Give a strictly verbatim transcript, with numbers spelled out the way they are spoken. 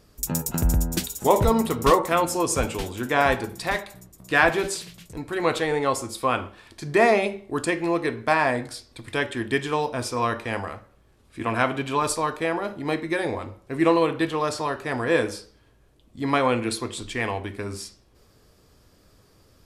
Welcome to Bro Council Essentials, your guide to tech, gadgets, and pretty much anything else that's fun. Today, we're taking a look at bags to protect your digital S L R camera. If you don't have a digital S L R camera, you might be getting one. If you don't know what a digital S L R camera is, you might want to just switch the channel because